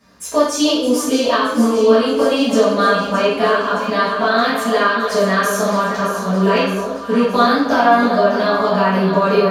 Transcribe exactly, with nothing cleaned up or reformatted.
त्यसपछि उसले आफ्नो वरिपरि जम्मा भएका आफ्ना पाँच लाख जना समर्थकहरूलाई रूपान्तरण गर्न अगाडि बढ्यो।